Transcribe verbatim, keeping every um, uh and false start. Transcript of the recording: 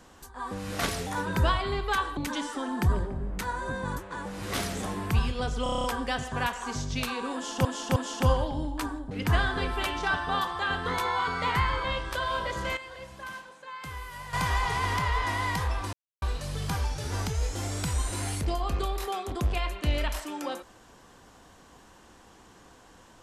Vai levar onde sonhou. São filas longas pra assistir o show, show, show. Gritando em frente à porta do hotel, nem toda estrela está no céu. Todo mundo quer ter a sua